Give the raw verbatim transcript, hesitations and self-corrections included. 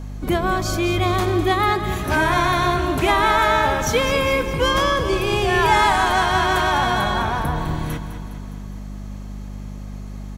것이란 단 한 가지뿐이야.